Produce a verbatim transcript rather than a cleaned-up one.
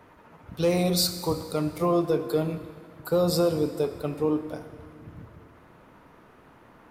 Players could control the gun cursor with the control pad.